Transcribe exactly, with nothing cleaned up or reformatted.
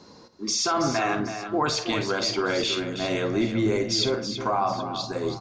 With some men, foreskin restoration may alleviate certain problems they